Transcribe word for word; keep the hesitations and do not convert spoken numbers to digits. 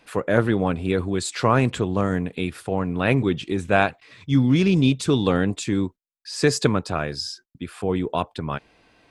for everyone here who is trying to learn a foreign language is that you really need to learn to systematize before you optimize.